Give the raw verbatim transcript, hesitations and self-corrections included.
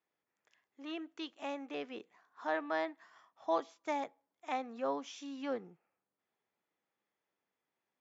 Lim Tik En David Herman Hochstadt and Yeo Shih Yun